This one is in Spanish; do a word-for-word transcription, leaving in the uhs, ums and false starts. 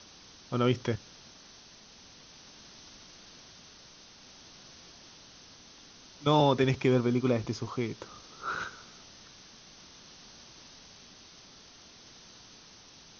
¿O lo viste? No, tenés que ver películas de este sujeto.